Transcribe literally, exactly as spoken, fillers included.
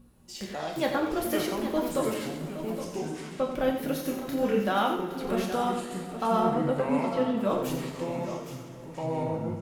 Нет, там просто еще по, про инфраструктуры, да, типа что а, вы как будете живем, что